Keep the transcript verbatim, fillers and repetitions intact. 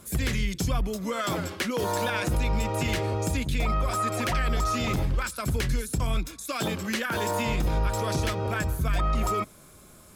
City, trouble world, low class dignity, seeking positive energy. Rasta focus on solid reality. I crush a bad vibe, even